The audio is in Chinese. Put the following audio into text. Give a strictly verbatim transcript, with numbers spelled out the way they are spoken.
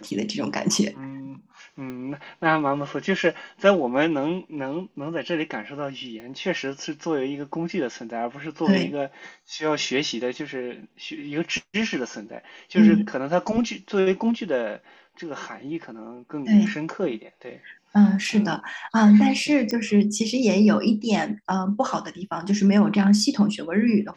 题的这种感觉。嗯嗯，那那还蛮不错，就是在我们能能能在这里感受到语言确实是作为一个工具的存在，而不是作为一个需要学习的，就是学一个知识的存在，就是可能它工具、嗯、作为工具的这个含义可能更深刻一点。对。嗯，是的，嗯，但是就是其实也有一点，嗯，不好的地方，就是没有这样系统学过日语的